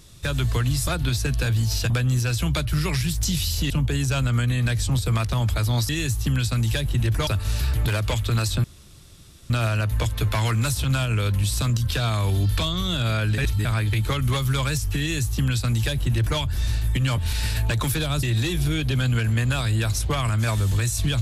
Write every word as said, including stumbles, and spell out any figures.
de police pas de cet avis. Urbanisation pas toujours justifiée. Son paysanne a mené une action ce matin en présence et estime le syndicat qui déplore de la porte nationale. La porte-parole nationale du syndicat au pain, les terres agricoles doivent le rester, estime le syndicat qui déplore une urbanisation. La Confédération et les vœux d'Emmanuel Ménard hier soir, la maire de Bressuire.